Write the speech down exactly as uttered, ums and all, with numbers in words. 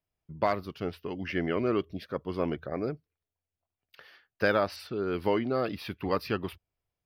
bardzo często uziemione, lotniska pozamykane. Teraz wojna i sytuacja gospodarcza